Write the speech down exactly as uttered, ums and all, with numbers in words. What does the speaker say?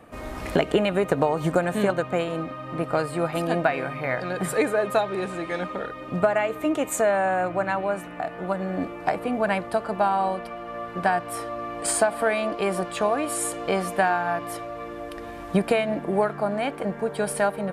Like inevitable, you're gonna feel mm. the pain because you're hanging by your hair. And it's, it's obviously gonna hurt. But I think it's uh, when I was when I think when I talk about that suffering is a choice, is that you can work on it and put yourself in a